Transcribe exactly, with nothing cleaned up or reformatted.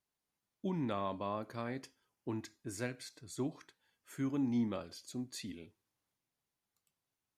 Unnahbarkeit und Selbstsucht führen niemals zum Ziel.